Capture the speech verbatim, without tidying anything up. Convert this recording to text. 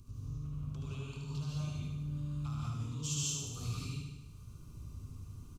Por el contrario, a menudo sonreí.